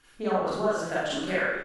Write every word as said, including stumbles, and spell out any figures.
he always was a fetch and carry.